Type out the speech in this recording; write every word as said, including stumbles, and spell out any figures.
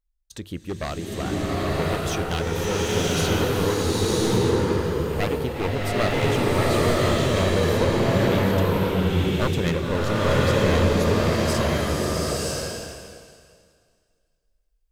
to keep your body flat. Your hips should neither fold from the ceiling nor to the floor. Try to keep your hips level as you press your arm or foot underneath. Alternate opposing legs and angles the right side.